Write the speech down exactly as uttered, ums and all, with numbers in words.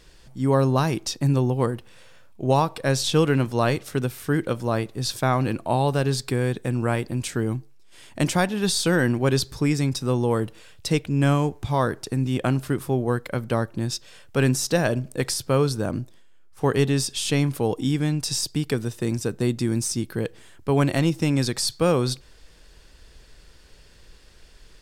You are light in the Lord. Walk as children of light, for the fruit of light is found in all that is good and right and true. And try to discern what is pleasing to the Lord. Take no part in the unfruitful work of darkness, but instead expose them. For it is shameful even to speak of the things that they do in secret. But when anything is exposed,